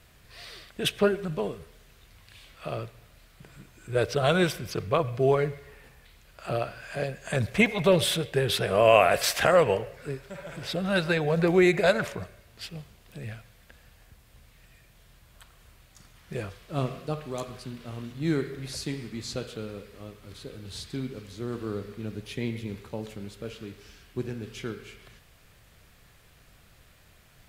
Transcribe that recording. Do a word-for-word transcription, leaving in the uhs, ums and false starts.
Just put it in the bulletin. Uh, that's honest, it's above board, uh, and, and people don't sit there and say, oh, that's terrible. They, sometimes they wonder where you got it from. So, anyhow. Yeah. Uh, Doctor Robinson, um, you you seem to be such a, a, an astute observer of, you know, the changing of culture, and especially within the church.